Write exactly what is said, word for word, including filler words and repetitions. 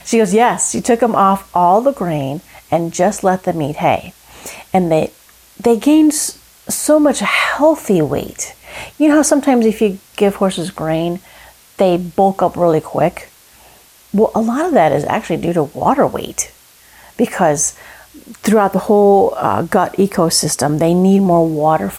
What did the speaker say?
She goes, yes, she took them off all the grain and just let them eat hay. And they they gained so much healthy weight. You know how sometimes if you give horses grain, they bulk up really quick? Well, a lot of that is actually due to water weight, because throughout the whole uh, gut ecosystem, they need more water